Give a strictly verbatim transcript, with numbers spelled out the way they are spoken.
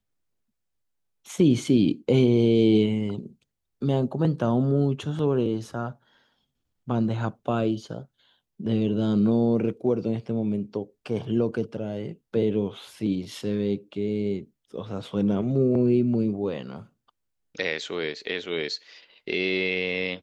Sí, sí, eh, me han comentado mucho sobre esa bandeja paisa. De verdad no recuerdo en este momento qué es lo que trae, pero sí se ve que, o sea, suena muy, muy bueno. Eso es, eso es.